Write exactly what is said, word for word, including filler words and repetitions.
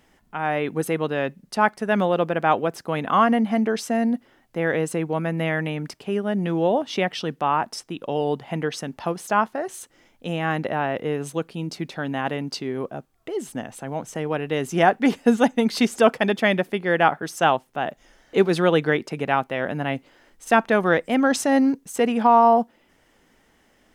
I was able to talk to them a little bit about what's going on in Henderson. There is a woman there named Kayla Newell. She actually bought the old Henderson post office and uh, is looking to turn that into a business. I won't say what it is yet because I think she's still kind of trying to figure it out herself, but it was really great to get out there. And then I stopped over at Emerson City Hall.